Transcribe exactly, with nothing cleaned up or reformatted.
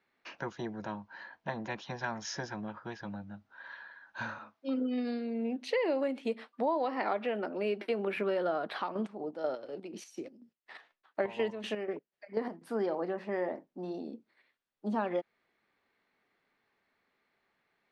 都飞不到，那你在天上吃什么喝什么呢？嗯，这个问题，不过我想要这个能力并不是为了长途的旅行，而是就哦，是感觉很自由，就是你你想人